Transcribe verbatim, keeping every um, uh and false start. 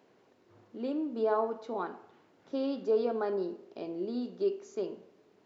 Lim Biow Chuan K Jayamani and Lee Gek Seng